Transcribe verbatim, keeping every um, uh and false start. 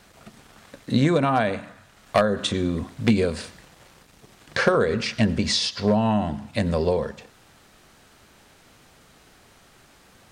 You and I are to be of courage and be strong in the Lord.